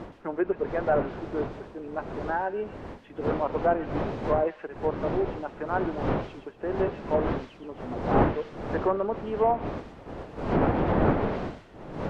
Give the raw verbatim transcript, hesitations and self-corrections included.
non vedo perché andare all'Istituto delle Questioni Nazionali ci dovremmo arrogare il diritto a essere portavoci nazionali del Movimento cinque Stelle e poi nessuno ci ha mai dato. Secondo motivo,